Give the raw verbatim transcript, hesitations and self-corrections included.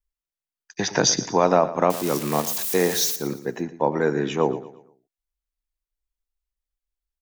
Està situada a prop i al nord-est del petit poble de Jou.